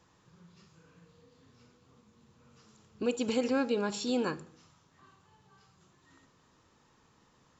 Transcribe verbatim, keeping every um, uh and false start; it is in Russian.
мы тебя любим афина